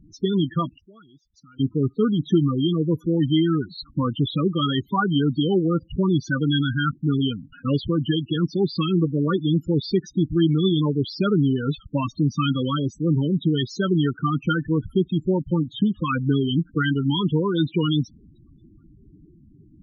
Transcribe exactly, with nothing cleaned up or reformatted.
Stanley Cup twice, signing for thirty-two million dollars over four years. Marchessault got a five-year deal worth twenty-seven point five million dollars. Elsewhere, Jake Guentzel signed with the Lightning for sixty-three million dollars over seven years. Boston signed Elias Lindholm to a seven-year contract worth fifty-four point two five million dollars. Brandon Montour is joining